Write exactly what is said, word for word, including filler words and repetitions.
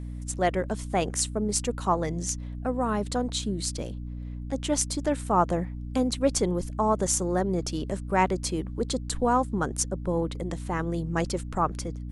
letter of thanks from Mister Collins arrived on Tuesday, addressed to their father and written with all the solemnity of gratitude which a twelve months' abode in the family might have prompted.